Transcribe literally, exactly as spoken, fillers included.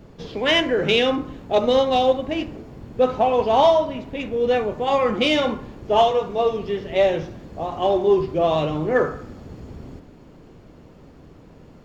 slander him among all the people, because all these people that were following him thought of Moses as uh, almost God on earth.